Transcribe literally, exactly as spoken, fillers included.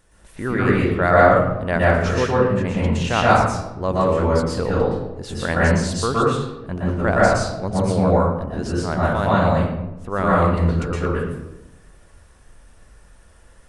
Fury, proud, and after short interchange shots, Lovejoy was killed, his friends dispersed, and the press, once more, and this time finally, thrown in the turban.